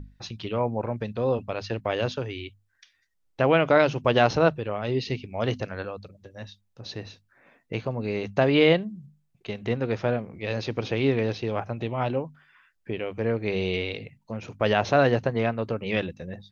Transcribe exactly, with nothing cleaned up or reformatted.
hacen quilombo, rompen todo para hacer payasos y está bueno que hagan sus payasadas, pero hay veces que molestan al otro, ¿entendés? Entonces, es como que está bien, que entiendo que, fueran, que hayan sido perseguidos, que haya sido bastante malo, pero creo que con sus payasadas ya están llegando a otro nivel, ¿entendés?